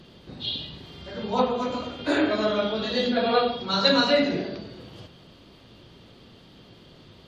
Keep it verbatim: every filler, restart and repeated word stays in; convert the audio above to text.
এটা মোর কথা কথা বলতে যে ব্যাপার মাঝে মাঝেই দিই